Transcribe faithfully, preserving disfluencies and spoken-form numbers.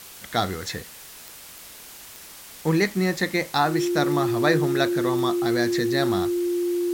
કાવ્યો છે. ઉલ્લેખનીય છે કે આ વિસ્તારમાં હવાઈ હુમલા કરવામાં આવ્યા છે, જેમાં